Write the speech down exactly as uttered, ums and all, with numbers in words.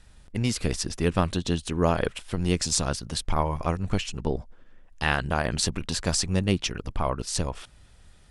In these cases, the advantages derived from the exercise of this power are unquestionable, and I am simply discussing the nature of the power itself.